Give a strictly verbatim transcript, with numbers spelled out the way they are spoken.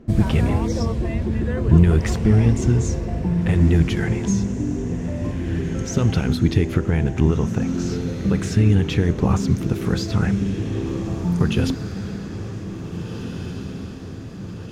Beginnings, new experiences, and new journeys. Sometimes we take for granted the little things, like seeing a cherry blossom for the first time, or just